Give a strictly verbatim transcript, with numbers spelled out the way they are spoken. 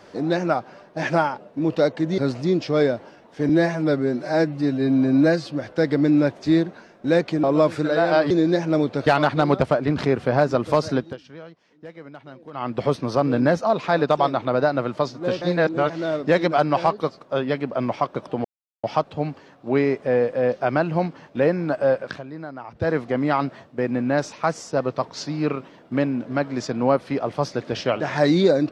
ان احنا احنا متاكدين قاصدين شويه في ان احنا بنأدي لان الناس محتاجه منا كتير، لكن الله في الايام ان احنا متفائلين. يعني احنا متفائلين خير في هذا الفصل التشريعي. يجب ان احنا نكون عند حسن ظن الناس. اه الحالي طبعا احنا بدأنا في الفصل التشريعي، يجب ان نحقق يجب ان نحقق طموحاتهم واملهم، لان خلينا نعترف جميعا بان الناس حاسه بتقصير من مجلس النواب في الفصل التشريعي. ده حقيقه.